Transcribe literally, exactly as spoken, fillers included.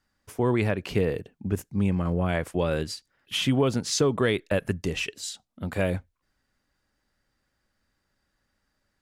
before we had a kid with me and my wife was she wasn't so great at the dishes, okay?